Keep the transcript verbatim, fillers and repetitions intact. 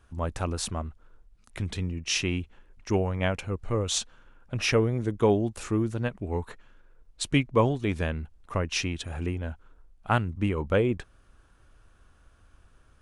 My talisman," continued she, drawing out her purse, and showing the gold through the network. "Speak boldly, then," cried she to Helena, "and be obeyed."